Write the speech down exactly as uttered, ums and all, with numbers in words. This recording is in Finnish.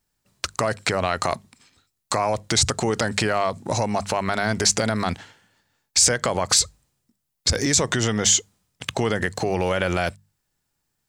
kaikki on aika kaoottista kuitenkin ja hommat vaan menee entistä enemmän sekavaksi. Se iso kysymys kuitenkin kuuluu edelleen, että